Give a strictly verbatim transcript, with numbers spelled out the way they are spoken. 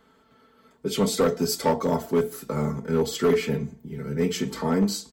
I just want to start this talk off with uh, an illustration. You know, in ancient times,